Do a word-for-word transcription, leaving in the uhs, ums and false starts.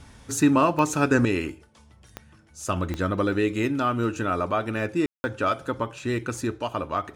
සීමා වසහදමේ සමගි ජනබලවේගයෙන් නාම යෝජනා ලබාගෙන ඇති එක්සත් ජාතික පක්ෂයේ එකසිය පහළොවක්